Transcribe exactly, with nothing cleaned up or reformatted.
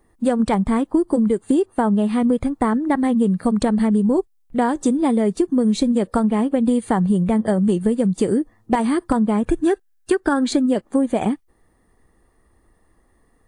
Dòng trạng thái cuối cùng được viết vào ngày hai mươi tháng tám năm hai nghìn không trăm hai mươi mốt. Đó chính là lời chúc mừng sinh nhật con gái Wendy Phạm hiện đang ở Mỹ với dòng chữ bài hát con gái thích nhất. Chúc con sinh nhật vui vẻ.